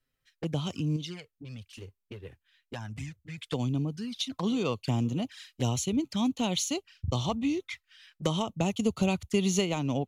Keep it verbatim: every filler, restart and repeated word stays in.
ve daha ince mimikli biri. Yani büyük büyük de oynamadığı için alıyor kendine. Yasemin tam tersi daha büyük, daha belki de karakterize, yani o